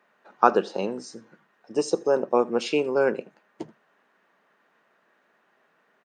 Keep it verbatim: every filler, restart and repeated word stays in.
Other things, a discipline of machine learning.